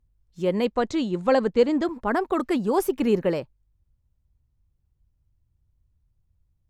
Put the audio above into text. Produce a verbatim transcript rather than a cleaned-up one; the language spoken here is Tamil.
என்னைப் பற்றி இவ்வளவு தெரிந்தும் பணம் கொடுக்க யோசிக்கிறீர்களே